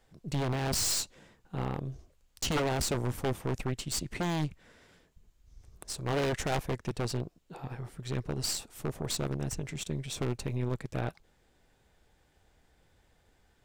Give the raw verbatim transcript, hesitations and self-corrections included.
D N S, um, T L S over four forty-three T C P, some other traffic that doesn't, uh, for example, this four forty-seven, that's interesting, just sort of taking a look at that.